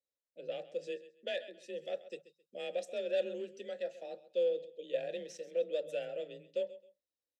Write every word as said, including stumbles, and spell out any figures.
Esatto, sì. Beh, sì, infatti, ma basta vedere l'ultima che ha fatto tipo ieri, mi sembra due a zero ha vinto.